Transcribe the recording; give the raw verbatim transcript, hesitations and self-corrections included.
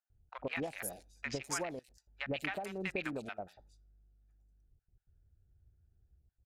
coriáceas, desiguales y apicalmente bilobuladas.